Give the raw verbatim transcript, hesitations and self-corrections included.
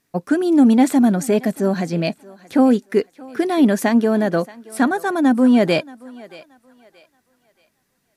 区民の皆様の生活をはじめ、教育、区内の産業など様々な分野で